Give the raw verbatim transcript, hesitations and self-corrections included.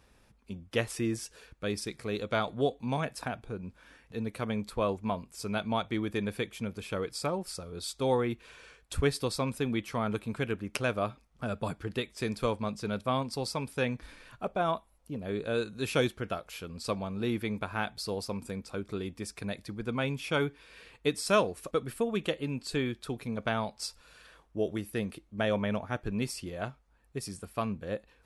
guesses, basically, about what might happen in the coming twelve months. And that might be within the fiction of the show itself. So a story twist or something, we try and look incredibly clever uh, by predicting twelve months in advance, or something about, you know, uh, the show's production, someone leaving perhaps, or something totally disconnected with the main show itself. But before we get into talking about what we think may or may not happen this year, this is the fun bit,